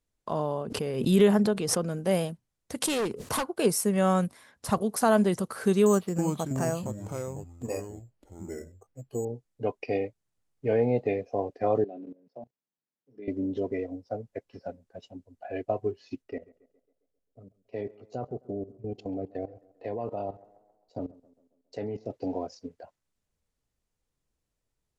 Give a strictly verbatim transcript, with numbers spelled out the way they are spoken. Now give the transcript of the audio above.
어, 이렇게 일을 한 적이 있었는데, 특히 타국에 있으면 자국 사람들이 더 그리워지는 것 추워지는 같아요. 것 같아요. 네. 네. 그래도 이렇게 여행에 대해서 대화를 나누면서 우리 민족의 영상 백두산을 다시 한번 밟아볼 수 있게 음, 계획도 짜보고 오늘 정말 대화, 대화가 참 재미있었던 것 같습니다.